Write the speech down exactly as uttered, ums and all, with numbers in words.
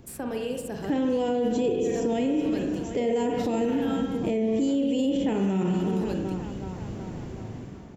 Kanwaljit Soin, Stella Kon, and P V Sharma.